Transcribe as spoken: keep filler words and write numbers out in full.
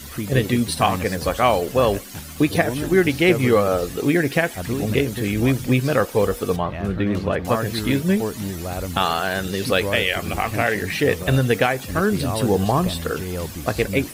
and a dude's talking. It's like, oh, well, we captured. We already gave you a. We already captured people and gave them to you. We've we've met our quota for the month. And the dude's like, fucking excuse me. Uh, and he's like, hey, I'm I'm tired of your shit. And then the guy turns into a monster, like an eight